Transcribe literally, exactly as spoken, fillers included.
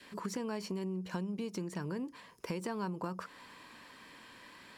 고생하시는 변비 증상은 대장암과